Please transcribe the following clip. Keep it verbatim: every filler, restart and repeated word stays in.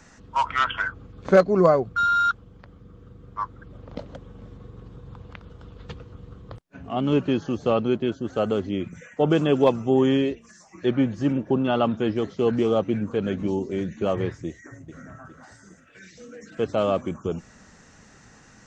Ok, ok. Fais couloir. On était sous ça, on était sous ça danger. Combien de nègres voyer et puis dis-moi qu'on y a la me faire jonction bien rapide faire nègres et traverser. Fais ça rapide.